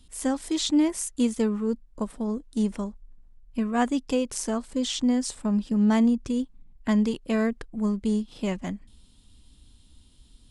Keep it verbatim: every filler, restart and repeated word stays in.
Selfishness is the root of all evil. Eradicate selfishness from humanity, and the earth will be heaven.